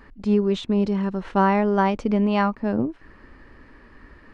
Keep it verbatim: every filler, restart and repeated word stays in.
Do you wish me to have a fire lighted in the alcove?